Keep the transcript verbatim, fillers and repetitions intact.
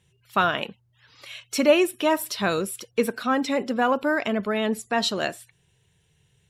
Fine. Today's guest host is a content developer and a brand specialist.